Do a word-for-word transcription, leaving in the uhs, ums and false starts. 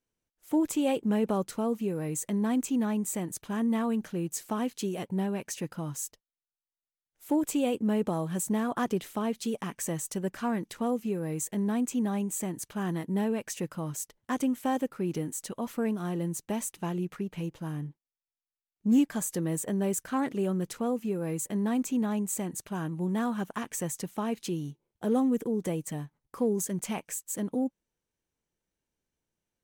forty-eight mobile twelve euros and ninety-nine cents plan now includes five G at no extra cost. forty-eight mobile has now added five G access to the current twelve euros and ninety-nine cents plan at no extra cost, adding further credence to offering Ireland's best value prepay plan. New customers and those currently on the twelve euros and ninety-nine cents plan will now have access to five G, along with all data, calls and texts and all